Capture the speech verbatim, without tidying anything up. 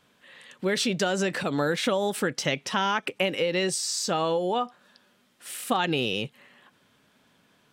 where she does a commercial for TikTok, and it is so funny.